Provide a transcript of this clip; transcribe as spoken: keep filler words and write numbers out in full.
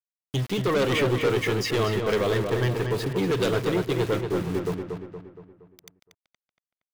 Il titolo ha ricevuto recensioni prevalentemente positive dalla critica e dal pubblico.